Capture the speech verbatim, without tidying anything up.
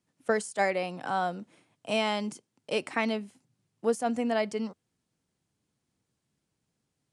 first starting. Um, and it kind of was something that I didn't